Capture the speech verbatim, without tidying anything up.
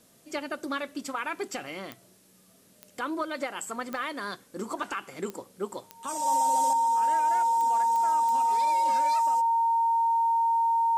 चढ़े तो तुम्हारे पिछवाड़ा पे चढ़े हैं। कम बोलो जरा, समझ में आए ना? रुको बताते हैं, रुको रुको। अरे अरे